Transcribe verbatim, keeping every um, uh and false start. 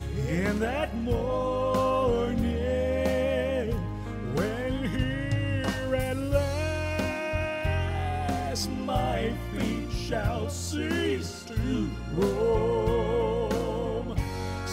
In that morning when here at last my feet shall cease to roam,